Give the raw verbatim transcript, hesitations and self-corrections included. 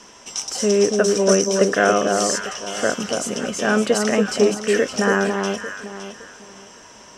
to avoid the girls from kissing me. So I'm just going to trip now